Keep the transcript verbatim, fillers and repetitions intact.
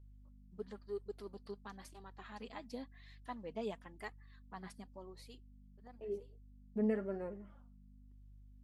betul-betul panasnya matahari aja, kan beda ya kan Kak, panasnya polusi, benar nggak sih? Bener-bener.